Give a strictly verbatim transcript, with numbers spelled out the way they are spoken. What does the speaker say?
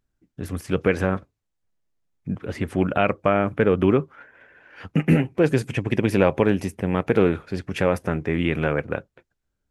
Es un estilo persa, así full arpa, pero duro. Pues que se escucha un poquito pixelado por el sistema, pero se escucha bastante bien, la verdad.